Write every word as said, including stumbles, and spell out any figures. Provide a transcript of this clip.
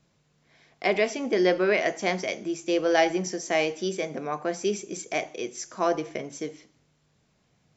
Addressing deliberate attempts at destabilising societies and democracies is at its core defensive